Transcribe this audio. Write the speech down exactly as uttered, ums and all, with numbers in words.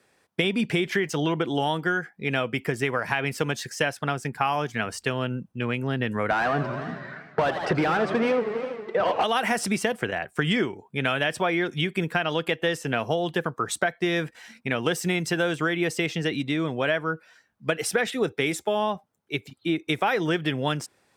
maybe Patriots a little bit longer, you know, because they were having so much success when I was in college and I was still in New England and Rhode Island. But to be honest with you, a lot has to be said for that, for you. You know, that's why you you can kind of look at this in a whole different perspective, you know, listening to those radio stations that you do and whatever. But especially with baseball, if if I lived in one